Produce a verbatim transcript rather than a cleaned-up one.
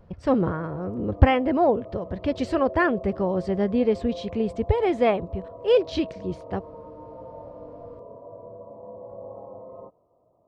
insomma prende molto, perché ci sono tante cose da dire sui ciclisti. Per esempio, il ciclista